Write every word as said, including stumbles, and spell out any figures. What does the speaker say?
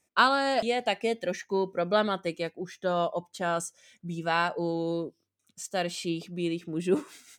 Ale je také trošku problematik, jak už to občas bývá u starších bílých mužů.